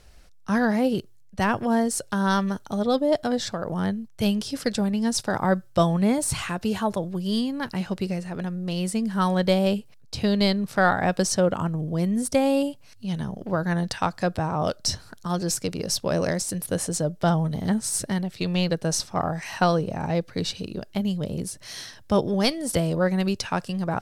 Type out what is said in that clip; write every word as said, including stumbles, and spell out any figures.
All right. That was um a little bit of a short one. Thank you for joining us for our bonus. Happy Halloween. I hope you guys have an amazing holiday. Tune in for our episode on Wednesday. You know, we're going to talk about, I'll just give you a spoiler since this is a bonus. And if you made it this far, hell yeah, I appreciate you anyways. But Wednesday, we're going to be talking about